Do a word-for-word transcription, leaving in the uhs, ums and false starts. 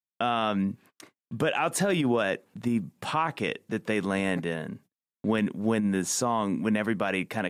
Um, but I'll tell you what, the pocket that they land in when when the song, when everybody kind